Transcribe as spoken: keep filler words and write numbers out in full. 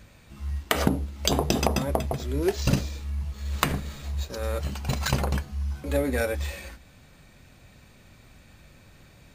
Right, it's loose. So there we got it.